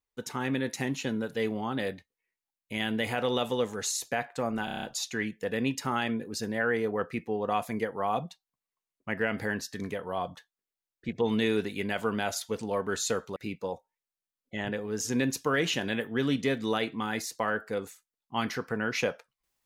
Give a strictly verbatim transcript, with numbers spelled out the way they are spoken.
the time and attention that they wanted. And they had a level of respect on that street that any time it was an area where people would often get robbed, my grandparents didn't get robbed. People knew that you never mess with Lorber's surplus people. And it was an inspiration. And it really did light my spark of entrepreneurship.